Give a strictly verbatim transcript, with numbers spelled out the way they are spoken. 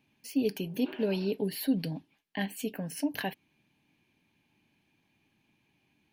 Il a aussi été déployé au Soudan ainsi qu'en Centrafrique.